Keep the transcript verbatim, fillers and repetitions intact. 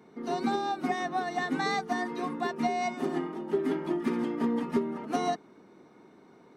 Tu nombre voy a mandarte un papel.